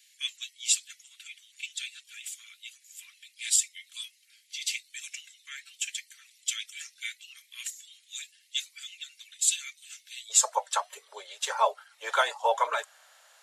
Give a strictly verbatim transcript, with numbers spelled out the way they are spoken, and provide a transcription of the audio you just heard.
包括二十一個推動經濟一體化以及繁榮嘅成員國。之前美國總統拜登出席柬埔寨舉行嘅東南亞峰會，以及向印度尼西亞舉行嘅二十國集團會議之後，預計賀錦麗